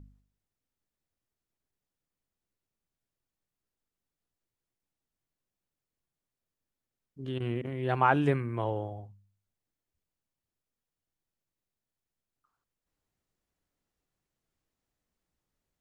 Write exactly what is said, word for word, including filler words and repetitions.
ي- يا معلم هو.